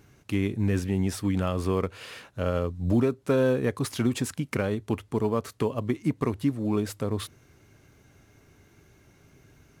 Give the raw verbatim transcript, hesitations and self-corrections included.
nezmění svůj názor. Budete jako Středočeský kraj podporovat to, aby i proti vůli starostů